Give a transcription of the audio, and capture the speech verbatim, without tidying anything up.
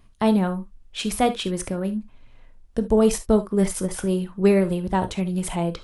I know. She said she was going. The boy spoke listlessly, wearily, without turning his head.